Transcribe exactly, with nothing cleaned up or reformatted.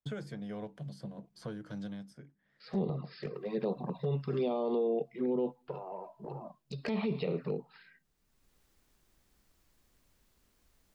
白いですよね、ヨーロッパのその、そういう感じのやつ。そうなんですよね。だから本当にあの、ヨーロッパは、一回入っちゃうと、